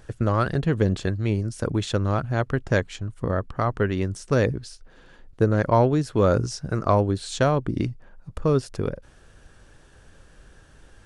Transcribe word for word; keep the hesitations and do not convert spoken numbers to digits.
If non-intervention means that we shall not have protection for our property in slaves, then I always was and always shall be opposed to it.